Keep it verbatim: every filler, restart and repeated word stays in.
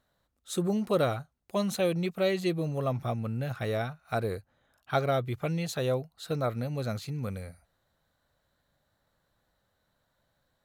सुबुंफोरा पन्चायतनिफ्राय जेबो मुलाम्फा मोननो हाया आरो हाग्रा बिफाननि सायाव सोनारनो मोजांसिन मोनो।